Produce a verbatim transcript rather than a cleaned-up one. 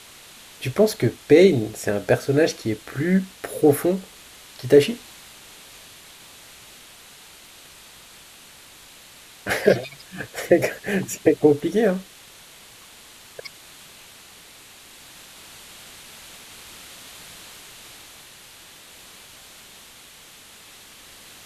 Tu penses que Pain, c'est un personnage qui est plus profond qu'Itachi? C'est c'est compliqué, hein?